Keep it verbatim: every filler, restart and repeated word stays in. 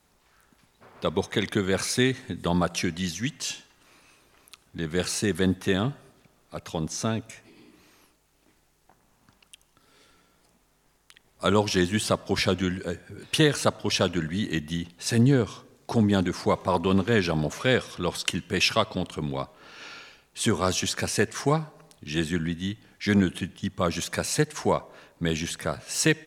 D'abord quelques versets dans Matthieu dix-huit, les versets vingt et un à trente-cinq. Alors Jésus s'approcha de lui, Pierre s'approcha de lui et dit « Seigneur, combien de fois pardonnerai-je à mon frère lorsqu'il péchera contre moi ? Sera-ce jusqu'à sept fois ?» Jésus lui dit « Je ne te dis pas jusqu'à sept fois, mais jusqu'à sept